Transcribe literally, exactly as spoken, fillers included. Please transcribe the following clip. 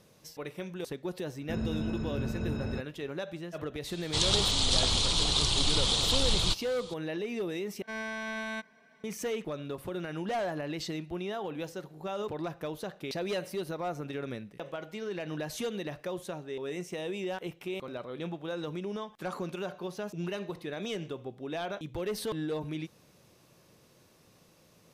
Por ejemplo, secuestro y asesinato de un grupo de adolescentes durante la noche de los lápices, apropiación de menores y la desaparición de Julio López. Fue beneficiado con la ley de obediencia dos mil seis, cuando fueron anuladas las leyes de impunidad, volvió a ser juzgado por las causas que ya habían sido cerradas anteriormente. A partir de la anulación de las causas de obediencia debida es que con la rebelión popular del dos mil uno trajo entre otras cosas un gran cuestionamiento popular, y por eso los militares